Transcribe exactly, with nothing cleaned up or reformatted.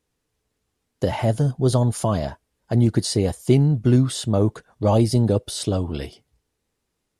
The heather was on fire, and you could see a thin blue smoke rising up slowly.